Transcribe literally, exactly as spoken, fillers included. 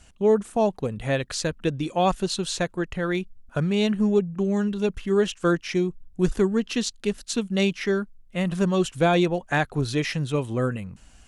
Lord Falkland had accepted the office of secretary, a man who adorned the purest virtue with the richest gifts of nature and the most valuable acquisitions of learning.